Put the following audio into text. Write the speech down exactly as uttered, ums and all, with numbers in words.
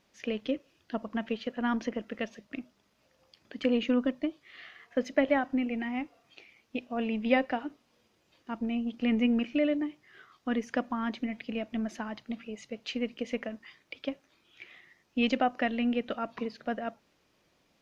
लेके तो आप अपना फेशियल आराम से घर पे कर सकते हैं। तो चलिए शुरू करते हैं। सबसे पहले आपने लेना है ये ओलिविया का, आपने ये क्लेंजिंग मिल्क ले लेना है और इसका पाँच मिनट के लिए आपने मसाज अपने फेस पे अच्छी तरीके से करना है, ठीक है। ये जब आप कर लेंगे तो आप फिर उसके बाद आप